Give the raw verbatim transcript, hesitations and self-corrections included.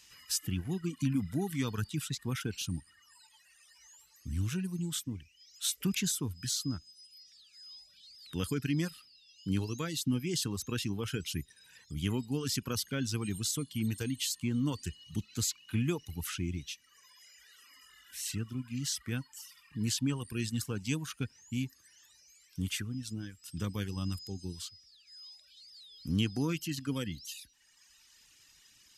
с тревогой и любовью обратившись к вошедшему: «Неужели вы не уснули? Сто часов без сна!» «Плохой пример?» Не улыбаясь, но весело спросил вошедший. В его голосе проскальзывали высокие металлические ноты, будто склепывавшие речь. «Все другие спят», — несмело произнесла девушка, и «ничего не знают», — добавила она вполголоса. «Не бойтесь говорить.